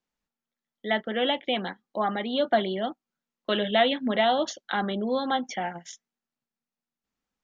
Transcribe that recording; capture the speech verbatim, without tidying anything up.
La corola crema o amarillo pálido, con los labios morados a menudo manchadas.